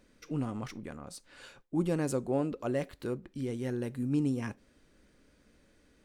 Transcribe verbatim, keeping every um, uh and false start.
unalmas ugyanaz. Ugyanez a gond a legtöbb ilyen jellegű minijáték